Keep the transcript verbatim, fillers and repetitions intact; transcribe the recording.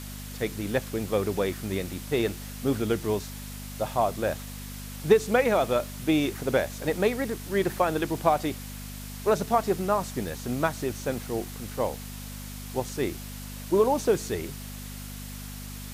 take the left-wing vote away from the N D P and move the Liberals the hard left. This may, however, be for the best, and it may re redefine the Liberal Party, well, as a party of nastiness and massive central control. We'll see. We will also see